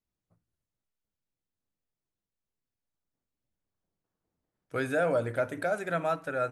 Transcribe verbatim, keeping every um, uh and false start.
Pois é, o L K tem casa e Gramado, tá ligado?